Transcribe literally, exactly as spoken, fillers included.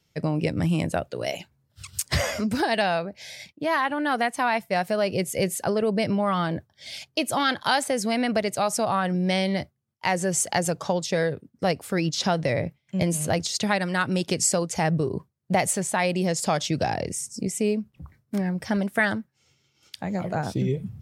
I'm going to get my hands out the way. But um, yeah, I don't know. That's how I feel. I feel like it's it's a little bit more on, it's on us as women, but it's also on men as a, as a culture, like for each other. Mm-hmm. And like just try to not make it so taboo that society has taught you guys. You see where I'm coming from? I got I that. See it.